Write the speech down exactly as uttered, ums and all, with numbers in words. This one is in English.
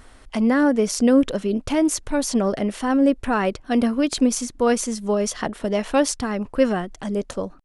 And now this note of intense personal and family pride under which Missus Boyce's voice had for the first time quivered a little.